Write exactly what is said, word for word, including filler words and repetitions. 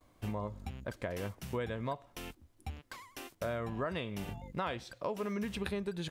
Man, even kijken. Hoe heet de map? Uh, running. Nice. Over een minuutje begint het, dus